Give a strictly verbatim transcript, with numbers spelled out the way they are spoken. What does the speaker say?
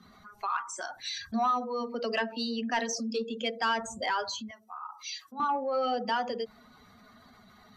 față, nu au fotografii în care sunt etichetați de altcineva, nu au date de